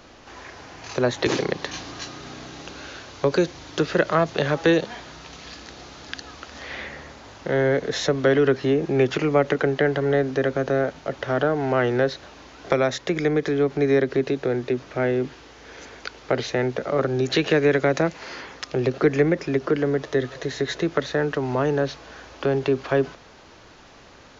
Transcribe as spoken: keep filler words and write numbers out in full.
Plastic limit. Okay, तो फिर आप यहाँ पे ए, सब वैल्यू रखिए। नेचुरल वाटर कंटेंट हमने दे रखा था अट्ठारह माइनस प्लास्टिक लिमिट जो अपनी दे रखी थी पच्चीस परसेंट, और नीचे क्या दे रखा था लिक्विड लिमिट, लिक्विड लिमिट दे रखी थी साठ परसेंट माइनस पच्चीस